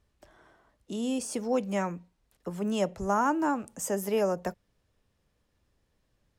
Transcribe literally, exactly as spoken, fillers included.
И сегодня вне плана созрела так